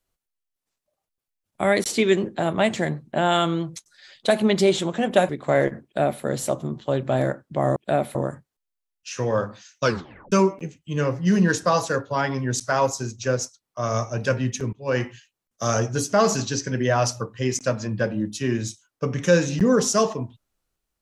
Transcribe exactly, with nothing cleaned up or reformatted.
All right, Stephen, uh, my turn. Um, documentation, what kind of document required uh, for a self-employed buyer borrower uh, for? Sure. Like, so if you know, if you and your spouse are applying and your spouse is just uh, a W two employee, uh, the spouse is just going to be asked for pay stubs and W twos. But because you're self-employed,